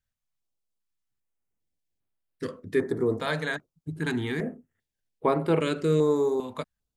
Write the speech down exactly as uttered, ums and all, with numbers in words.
No, te, te preguntaba que la vez que viste la nieve, ¿cuánto rato,